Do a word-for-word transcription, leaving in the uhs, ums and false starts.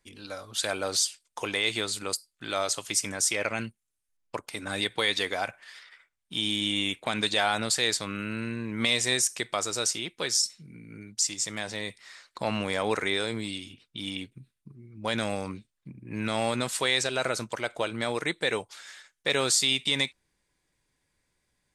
y la- o sea, los colegios, los, las oficinas cierran porque nadie puede llegar. Y cuando ya, no sé, son meses que pasas así, pues mm, sí se me hace como muy aburrido y, y bueno, no, no fue esa la razón por la cual me aburrí, pero, pero sí tiene